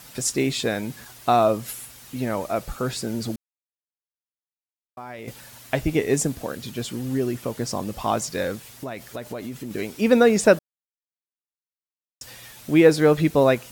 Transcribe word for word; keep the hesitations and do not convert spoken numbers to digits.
manifestation of, you know, a person's why. I think it is important to just really focus on the positive, like like what you've been doing. Even though you said we as real people, like